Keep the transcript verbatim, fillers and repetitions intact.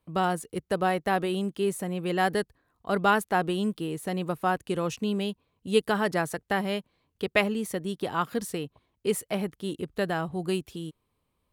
بعض اتباعِ تابعین کے سنِ ولادت اور بعض تابعین کے سنِ وفات کی روشنی میں یہ کہا جا سکتا ہے کہ پہلی صدی کے آخر سے اس عہد کی ابتدا ہو گئی تھی ۔